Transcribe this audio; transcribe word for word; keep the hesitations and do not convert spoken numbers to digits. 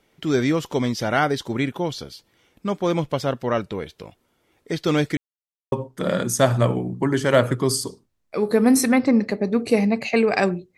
Espíritu de Dios comenzará a descubrir cosas. No podemos pasar por alto esto. Esto no es آه، سهلة وكل شارع فيه قصة. وكمان سمعت إن كابادوكيا هناك حلوة قوي.